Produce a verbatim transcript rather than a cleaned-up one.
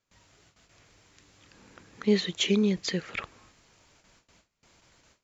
изучение цифр